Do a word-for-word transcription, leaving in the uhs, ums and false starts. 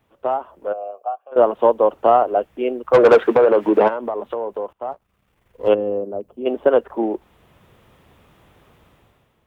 qaar qaar la soo doortaa laakiin Congress-ka badan guud ahaan baa la soo doortaa laakiin sanadku